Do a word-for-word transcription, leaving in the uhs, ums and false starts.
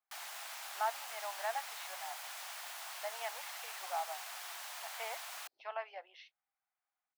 L'avi n'era un gran aficionat. Tenia amics que hi jugaven i, de fet, jo l'havia vist